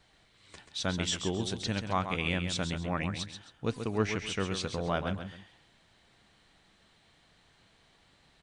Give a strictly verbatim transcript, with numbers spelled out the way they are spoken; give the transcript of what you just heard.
Sunday schools at ten o'clock a m Sunday mornings, with the worship service at eleven.